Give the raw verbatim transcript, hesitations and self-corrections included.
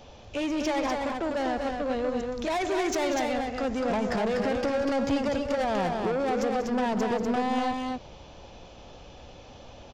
એ જ વિચાર ખોટું ગયા ખોટું ગયું ક્યાંય સુધી ચાલ્યા ગયા આખો દિવસ ખરેખર તો નથી કરતા એવું આ જગતમાં જગતમાં